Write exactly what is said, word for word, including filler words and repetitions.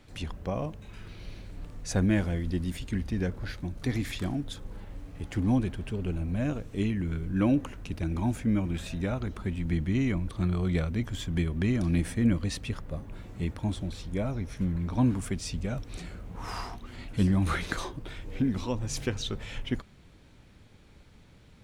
Pire pas, sa mère a eu des difficultés d'accouchement terrifiantes et tout le monde est autour de la mère et le, l'oncle, qui est un grand fumeur de cigares, est près du bébé en train de regarder que ce bébé, en effet, ne respire pas. Et il prend son cigare, il fume une grande bouffée de cigare et lui envoie une grande, une grande aspiration. Je